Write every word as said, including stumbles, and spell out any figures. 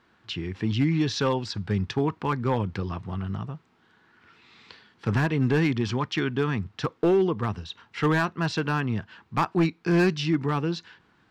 you, for you yourselves have been taught by God to love one another. For that indeed is what you are doing to all the brothers throughout Macedonia. But we urge you, brothers,